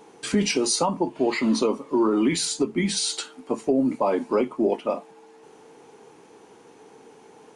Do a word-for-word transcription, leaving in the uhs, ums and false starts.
It features sample portions of "Release the Beast" performed by Breakwater.